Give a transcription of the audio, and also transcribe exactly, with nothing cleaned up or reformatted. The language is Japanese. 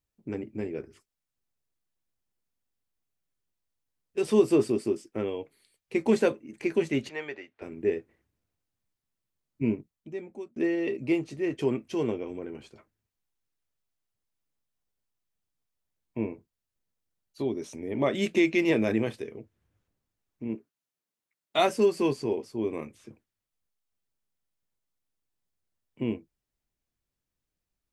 何、何がですか？いやそうそうそうそうです。あの、結婚した、結婚していちねんめで行ったんで、うん。で、向こうで、現地で長、長男が生まれました。うん。そうですね。まあ、いい経験にはなりましたよ。うん。あ、そうそうそう、そうなんですよ。うん。